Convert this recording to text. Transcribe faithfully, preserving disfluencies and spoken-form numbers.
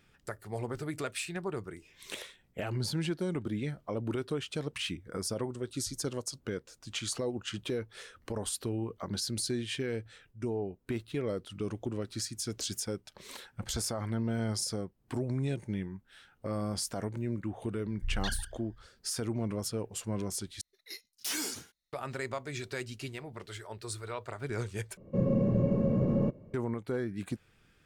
Tak mohlo by to být lepší nebo dobrý? Já myslím, že to je dobrý, ale bude to ještě lepší. Za rok dva tisíce dvacet pět ty čísla určitě porostou a myslím si, že do pěti let, do roku dva tisíce třicet přesáhneme s průměrným starobním důchodem částku dvacet sedm, dvacet osm tisíc. Andrej Babiš, že to je díky němu, protože on to zvedal pravidelně. Ono to je díky